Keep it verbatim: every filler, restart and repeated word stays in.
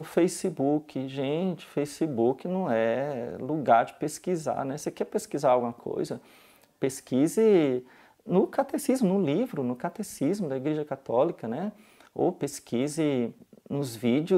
O Facebook, gente, Facebook não é lugar de pesquisar, né? Você quer pesquisar alguma coisa? Pesquise no catecismo, no livro, no catecismo da Igreja Católica, né? Ou pesquise nos vídeos